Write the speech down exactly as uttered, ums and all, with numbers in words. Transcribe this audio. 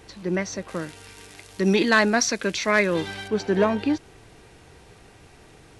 the massacre. The My Lai massacre trial was the longest